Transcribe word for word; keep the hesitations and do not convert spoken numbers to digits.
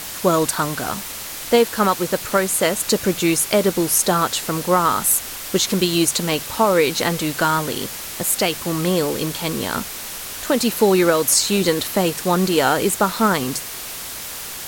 World Hunger. They've come up with a process to produce edible starch from grass, which can be used to make porridge and ugali, a staple meal in Kenya. twenty-four-year-old student Faith Wandia is behind